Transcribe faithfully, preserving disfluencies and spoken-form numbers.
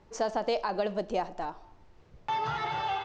ઉત્સાહ સાથે આગળ વધ્યા હતા।